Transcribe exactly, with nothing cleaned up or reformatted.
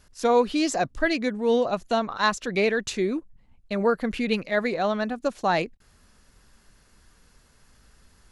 So he's a pretty good rule of thumb astrogator too, and we're computing every element of the flight.